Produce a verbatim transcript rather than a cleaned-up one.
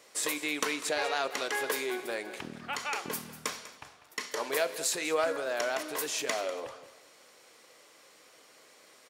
C D retail outlet for the evening. And we hope to see you over there after the show.